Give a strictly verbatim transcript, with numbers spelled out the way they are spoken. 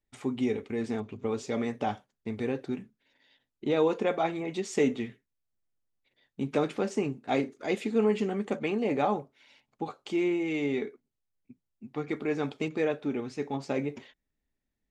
fogueira, por exemplo, para você aumentar a temperatura. E a outra é a barrinha de sede. Então, tipo assim, aí, aí fica numa dinâmica bem legal, porque, porque, por exemplo, temperatura, você consegue